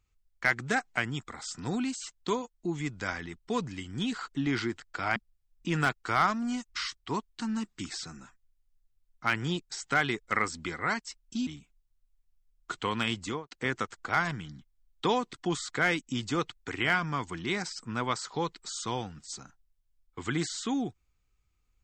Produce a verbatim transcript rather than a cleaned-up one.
Когда они проснулись, то увидали, подле них лежит камень, и на камне что-то написано. Они стали разбирать и... Кто найдет этот камень, тот пускай идет прямо в лес на восход солнца. В лесу